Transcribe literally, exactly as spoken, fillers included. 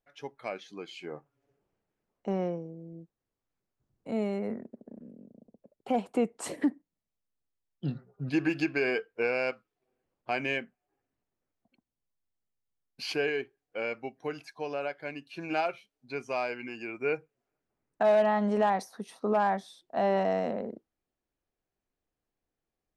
çok karşılaşıyor. Ee, e, tehdit. Gibi gibi. Ee, hani şey e, bu politik olarak hani kimler cezaevine girdi? Öğrenciler, suçlular, e,